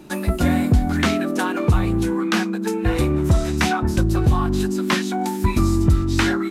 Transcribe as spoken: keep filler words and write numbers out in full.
in the game, creative dynamite, you remember the name. From the concept to launch, it's official feast.